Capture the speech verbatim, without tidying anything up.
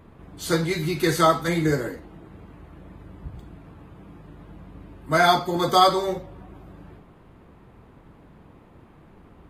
संजीदगी के साथ नहीं ले रहे। मैं आपको बता दूं,